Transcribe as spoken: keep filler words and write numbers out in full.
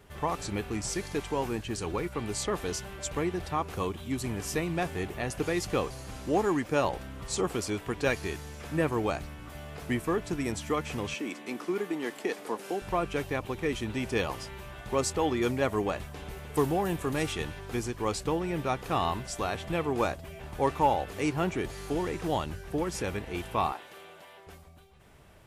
Approximately six to twelve inches away from the surface, spray the top coat using the same method as the base coat. Water repelled, surfaces protected, never wet. Refer to the instructional sheet included in your kit for full project application details. Rust-Oleum Never Wet. For more information, visit rust-oleum dot com slash never wet or call eight hundred, four eight one, four seven eight five.